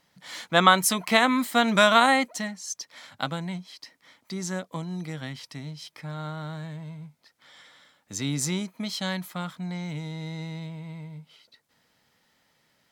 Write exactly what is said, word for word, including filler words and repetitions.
wenn man zu kämpfen bereit ist, aber nicht diese Ungerechtigkeit. Sie sieht mich einfach nicht.